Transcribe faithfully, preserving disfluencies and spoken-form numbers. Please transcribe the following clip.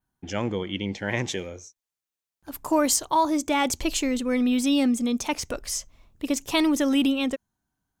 jungle eating tarantulas. Of course, all his dad's pictures were in museums and in textbooks, because Ken was a leading anthropologist.